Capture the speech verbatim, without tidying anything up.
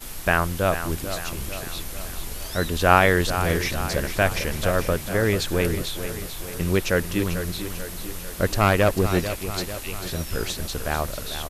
bound up with these changes. Our desires, emotions, and affections are but various ways in which our doings are tied up with the things and persons about us.